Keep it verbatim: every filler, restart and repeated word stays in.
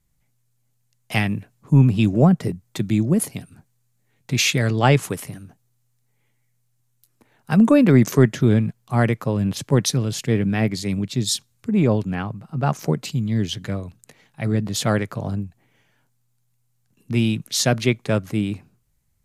and whom he wanted to be with him, to share life with him. I'm going to refer to an article in Sports Illustrated magazine, which is pretty old now, about fourteen years ago. I read this article, and the subject of the